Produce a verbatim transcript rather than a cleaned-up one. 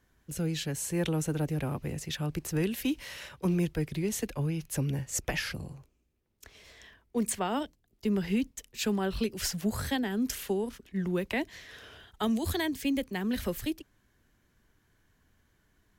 So ist es. Sehr hören Radio Arabia. Es ist halb zwölf und wir begrüßen euch zu einem Special. Und zwar schauen wir heute schon mal ein bisschen aufs Wochenende vorschauen. Am Wochenende findet nämlich von Freitag